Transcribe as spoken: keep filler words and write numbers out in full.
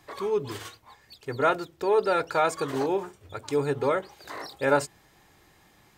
tudo. Quebrado toda a casca do ovo aqui ao redor. Era